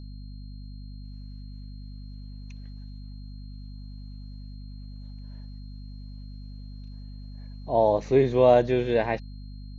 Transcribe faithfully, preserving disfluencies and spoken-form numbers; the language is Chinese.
哦，所以说就是还